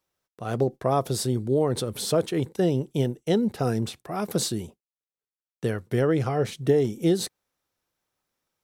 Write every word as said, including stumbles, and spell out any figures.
Bible prophecy warns of such a thing in end times prophecy. Their very harsh day is